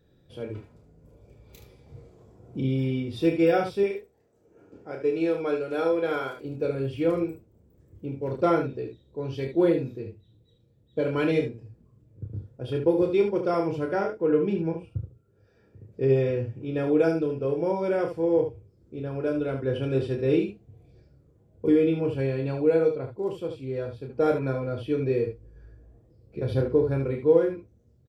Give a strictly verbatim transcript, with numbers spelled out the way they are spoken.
Salí. Y sé que ACE ha tenido en Maldonado una intervención importante, consecuente, permanente. Hace poco tiempo estábamos acá con los mismos, eh, inaugurando un tomógrafo, inaugurando la ampliación del C T I. Hoy venimos a inaugurar otras cosas y a aceptar una donación de, que acercó Henry Cohen